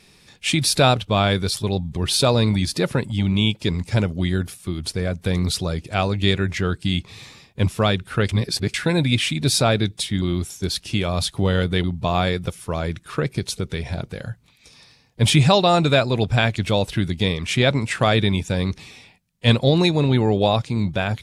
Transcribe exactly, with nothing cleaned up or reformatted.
she'd stopped by this little, we're selling these different unique and kind of weird foods. They had things like alligator jerky and fried crickets. The Trinity, she decided to this kiosk where they would buy the fried crickets that they had there. And she held on to that little package all through the game. She hadn't tried anything. And only when we were walking back